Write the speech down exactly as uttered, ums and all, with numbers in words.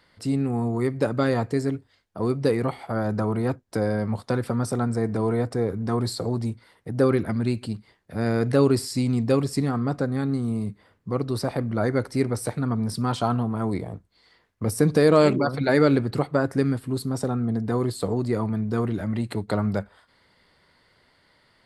تين ويبدأ بقى يعتزل، أو يبدأ يروح دوريات مختلفة، مثلا زي الدوريات الدوري السعودي، الدوري الأمريكي، الدوري الصيني. الدوري الصيني عامة يعني برضو ساحب لعيبة كتير، بس احنا ما بنسمعش عنهم قوي يعني. بس انت ايه رأيك بقى في ايوه. اللعيبة اللي بتروح بقى تلم فلوس مثلا من الدوري السعودي او من الدوري الأمريكي والكلام ده؟